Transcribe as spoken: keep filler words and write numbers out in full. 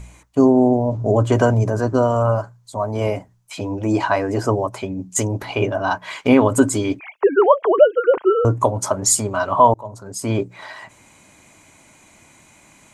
就我觉得你的这个专业挺厉害的，就是我挺敬佩的啦。因为我自己是工程系嘛，然后工程系